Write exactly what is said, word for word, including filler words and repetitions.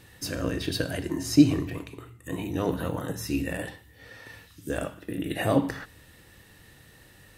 necessarily. It's just that I didn't see him drinking, and he knows I want to see that. That it help.